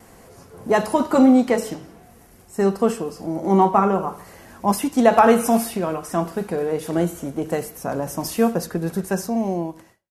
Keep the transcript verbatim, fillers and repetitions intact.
Il y a trop de communication. C'est autre chose. On, on en parlera. Ensuite, il a parlé de censure. Alors, c'est un truc, les journalistes, ils détestent ça, la censure, parce que de toute façon... On...